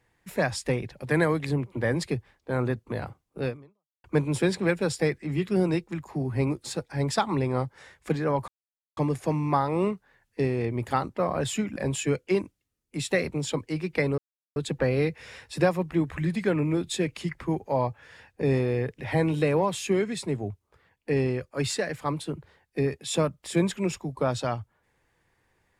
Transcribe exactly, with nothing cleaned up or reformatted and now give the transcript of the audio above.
velfærdsstat, og den er jo ikke ligesom den danske, den er lidt mere øh, mindre. Men den svenske velfærdsstat i virkeligheden ikke ville kunne hænge, hænge sammen længere, fordi der var kommet for mange øh, migranter og asylansøgere ind i staten, som ikke gav noget tilbage. Så derfor blev politikerne nødt til at kigge på at øh, have en lavere serviceniveau, øh, og især i fremtiden. Øh, så svenskerne skulle gøre sig